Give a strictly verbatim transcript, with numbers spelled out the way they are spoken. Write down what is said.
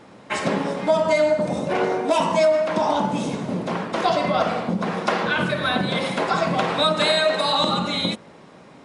Montei um, montei um bode. Corre, bode. Ave Maria. Corre, bode. Montei um bode.